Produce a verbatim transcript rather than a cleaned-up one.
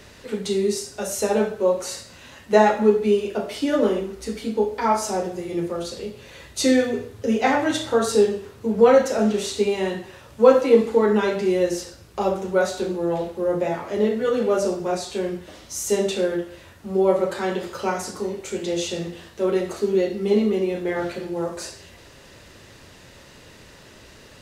Produce a set of books that would be appealing to people outside of the university, to the average person who wanted to understand what the important ideas of the Western world were about. And it really was a Western-centered, more of a kind of classical tradition, though it included many, many American works.